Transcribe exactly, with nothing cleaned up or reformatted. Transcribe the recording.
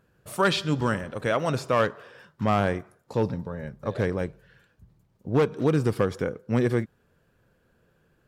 Fresh new brand. Okay, I want to start my clothing brand. Okay, like what what is the first step? When if a